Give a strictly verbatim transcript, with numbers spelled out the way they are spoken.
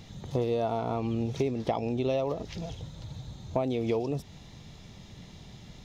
Thì à, khi mình trồng dưa leo đó, qua nhiều vụ nó